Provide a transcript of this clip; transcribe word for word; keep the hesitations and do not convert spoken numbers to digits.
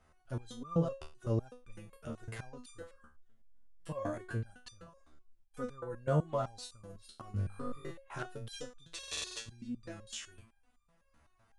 I was well up the left bank of the Cowlitz River. Far I could not tell, for there were no milestones on the crooked, half-obstructed channel leading downstream.